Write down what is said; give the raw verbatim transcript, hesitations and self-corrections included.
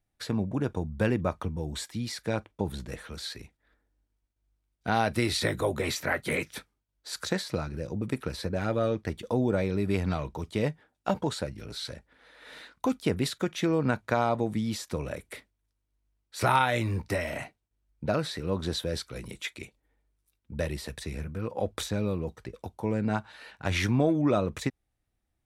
se mu bude po Bellybucklebou stýskat, povzdechl si. A ty se koukej ztratit. Z křesla, kde obvykle sedával, teď O'Reilly vyhnal Kotě a posadil se. Kotě vyskočilo na kávový stolek. Slajňte, dal si Locke ze své skleničky. Barry se přihrbil, opřel lokty o kolena a žmoulal při